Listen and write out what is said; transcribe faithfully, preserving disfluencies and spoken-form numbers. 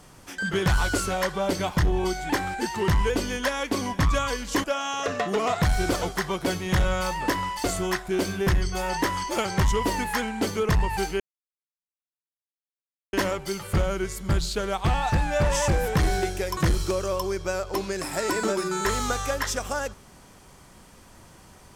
بالعكس ابقى حودي كل اللي لاقوا بجايشوا دال وقت العقوبة كان ياما صوت الامام انا شفت فيلم دراما في غياب الفارس مشى العقل شفت اللي كان الجراوي بقوا من الحيمة واللي ما كانش حاجة